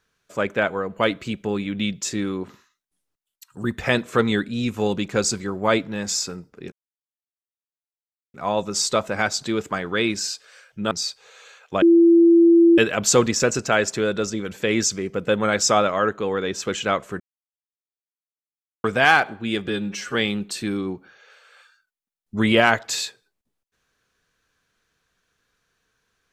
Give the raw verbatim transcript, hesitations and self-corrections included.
like that, where white people, you need to repent from your evil because of your whiteness, and you know, all this stuff that has to do with my race. Nuts. Like, I'm so desensitized to it, it doesn't even faze me. But then when I saw that article where they switched it out for for that, we have been trained to react